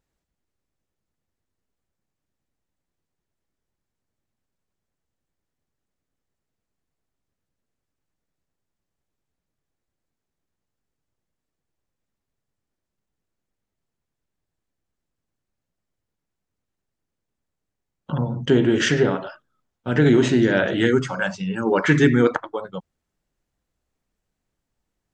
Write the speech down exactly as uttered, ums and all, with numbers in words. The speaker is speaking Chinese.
哦，对对，是这样的。啊，这个游戏也也有挑战性，因为我至今没有打过那个